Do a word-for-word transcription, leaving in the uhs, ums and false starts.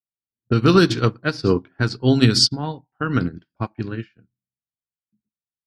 The village of Essoke has only a small permanent population.